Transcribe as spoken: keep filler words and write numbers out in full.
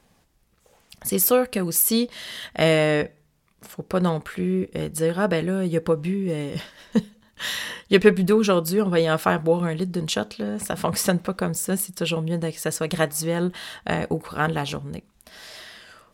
C'est sûr que aussi, euh, faut pas non plus euh, dire « Ah, ben là, il a pas bu... Euh... » Il n'y a pas bu d'eau aujourd'hui, on va y en faire boire un litre d'une shot, là. Ça ne fonctionne pas comme ça. C'est toujours mieux que ça soit graduel euh, au courant de la journée.